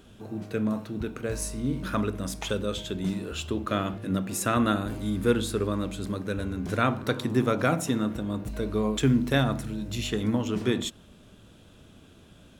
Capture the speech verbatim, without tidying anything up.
Ku tematu depresji Hamlet na sprzedaż, czyli sztuka napisana i wyreżyserowana przez Magdalenę Drabb. Takie dywagacje na temat tego, czym teatr dzisiaj może być.